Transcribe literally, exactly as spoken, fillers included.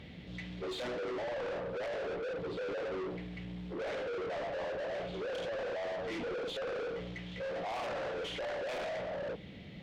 It's simply more relevant to say that we regularly about all that. So that's why a lot of people that serve and honor and respect that.